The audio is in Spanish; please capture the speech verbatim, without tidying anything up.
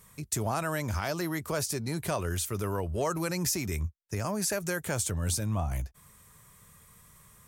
To honoring highly requested new colors for their award-winning seating, they always have their customers in mind.